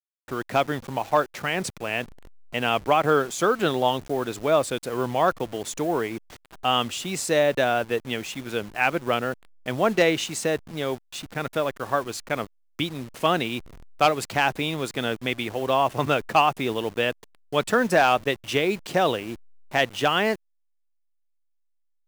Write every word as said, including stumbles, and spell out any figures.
recovering from a heart transplant, and uh, brought her surgeon along for it as well. So it's a remarkable story. Um, she said uh, that, you know, she was an avid runner, and one day she said, you know, she kind of felt like her heart was kind of beating funny, thought it was caffeine, was going to maybe hold off on the coffee a little bit. Well, it turns out that Jade Kelly had giant